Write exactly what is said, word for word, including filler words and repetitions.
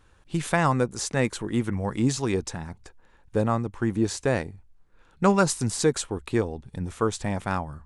He found that the snakes were even more easily attacked than on the previous day. No less than six were killed in the first half hour.